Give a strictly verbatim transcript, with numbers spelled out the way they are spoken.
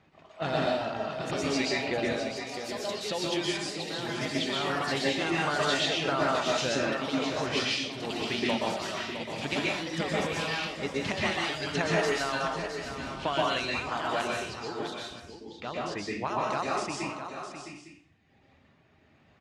Uh, soldiers, they didn't manage to push or to be bombed. Forget it kept terrorism now finally outweighing Galaxy. Wow, Galaxy.